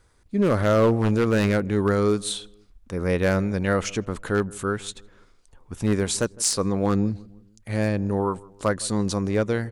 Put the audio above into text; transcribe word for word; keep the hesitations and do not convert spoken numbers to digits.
You know how, when they're laying out new roads, they lay down the narrow strip of curb first, with neither sets on the one hand nor flagstones on the other,